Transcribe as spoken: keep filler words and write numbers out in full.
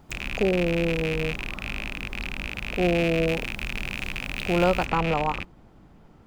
กูกูกูเลิกกับตั้มแล้วอะ